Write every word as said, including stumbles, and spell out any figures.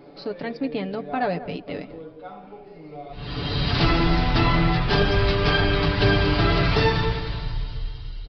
Estoy transmitiendo para B P I T V.